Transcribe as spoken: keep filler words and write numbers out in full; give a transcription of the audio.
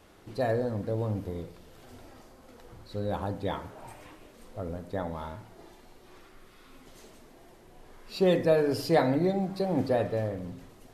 再问的问题，所以还讲，把它讲完。现在是响应正在的